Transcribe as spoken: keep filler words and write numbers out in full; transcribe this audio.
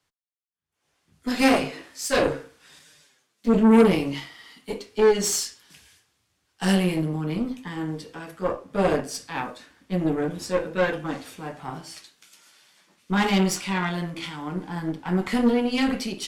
Okay, so, good morning. It is early in the morning and I've got birds out in the room, so a bird might fly past. My name is Carolyn Cowan and I'm a Kundalini Yoga teacher.